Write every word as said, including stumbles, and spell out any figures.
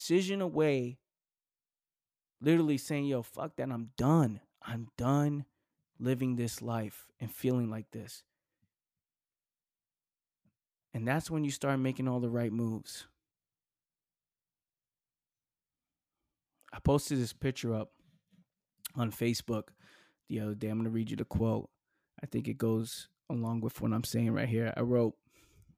decision away, literally saying, yo, fuck that, I'm done. I'm done living this life and feeling like this. And that's when you start making all the right moves. I posted this picture up on Facebook the other day. I'm going to read you the quote. I think it goes along with what I'm saying right here. I wrote,